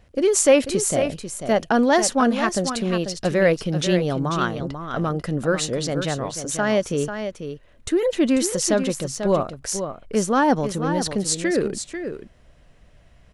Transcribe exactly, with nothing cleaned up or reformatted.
It is safe to say that unless one happens to meet a very congenial mind among conversers and general society, to introduce the subject of books is liable to be misconstrued.